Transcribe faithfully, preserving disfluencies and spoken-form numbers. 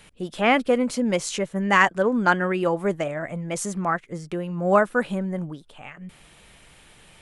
He can't get into mischief in that little nunnery over there, and Missus March is doing more for him than we can."